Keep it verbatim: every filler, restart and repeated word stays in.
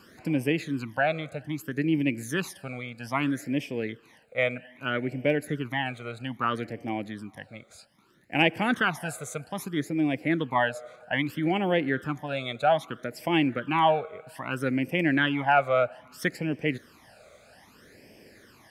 optimizations and brand new techniques that didn't even exist when we designed this initially, and uh, we can better take advantage of those new browser technologies and techniques. And I contrast this, the simplicity of something like Handlebars. I mean, if you want to write your templating in JavaScript, that's fine, but now, for, as a maintainer, now you have a six hundred page